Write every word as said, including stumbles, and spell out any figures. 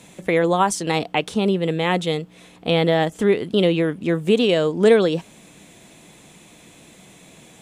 for your loss, and I, I can't even imagine. And uh, through, you know, your your video literally